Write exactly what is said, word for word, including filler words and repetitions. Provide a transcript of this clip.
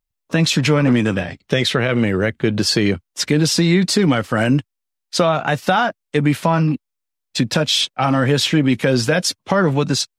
Thanks for joining me today. Thanks for having me, Rick. Good to see you. It's good to see you too, my friend. So I thought it'd be fun to touch on our history because that's part of what this